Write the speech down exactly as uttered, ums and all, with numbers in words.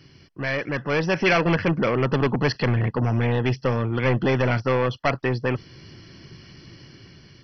¿Me, ¿Me puedes decir algún ejemplo? No te preocupes que me, como me he visto el gameplay de las dos partes del...